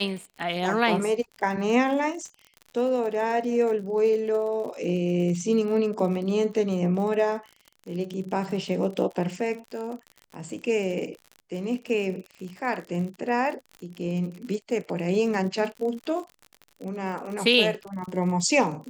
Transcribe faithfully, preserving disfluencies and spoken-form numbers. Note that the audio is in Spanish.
Airlines. American Airlines, todo horario, el vuelo, eh, sin ningún inconveniente ni demora, el equipaje llegó todo perfecto, así que tenés que fijarte, entrar y que, viste, por ahí enganchar justo una, una sí. oferta, una promoción.